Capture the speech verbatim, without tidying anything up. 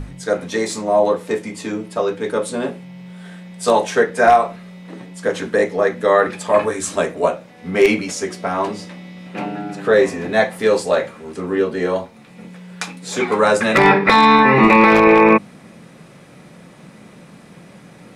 It's got the Jason Lawler fifty-two Tele pickups in it. It's all tricked out. It's got your Bakelite guard. The guitar weighs like, what, maybe six pounds. It's crazy. The neck feels like the real deal. Super resonant.